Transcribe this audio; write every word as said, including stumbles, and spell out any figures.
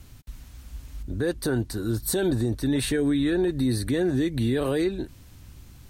Battent d tamdint n Icawiyen i d-yezgan deg Yiɣil.